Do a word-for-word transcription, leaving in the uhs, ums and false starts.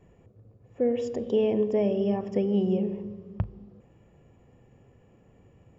First game day of the year.